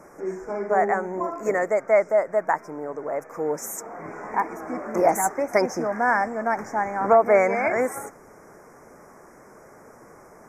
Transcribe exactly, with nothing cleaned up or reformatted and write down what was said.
But, um, you know, they're, they're, they're backing me all the way, of course. That is good news. Yes, now, this thank is you. Your man, your knight in shining armour. Robin.